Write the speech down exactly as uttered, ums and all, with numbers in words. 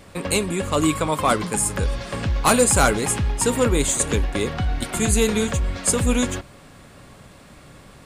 en büyük halı yıkama fabrikasıdır. Alo Servis sıfır beş yüz kırk bir iki yüz elli üç sıfır üç